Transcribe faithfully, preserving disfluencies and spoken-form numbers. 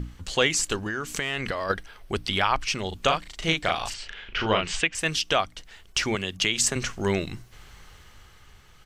Place the rear fan guard with the optional duct takeoffs to run six inch duct to an adjacent room.